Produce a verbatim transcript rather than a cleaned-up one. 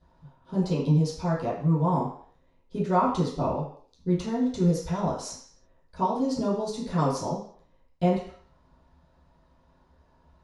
hunting in his park at Rouen, he dropped his bow, returned to his palace, called his nobles to council, and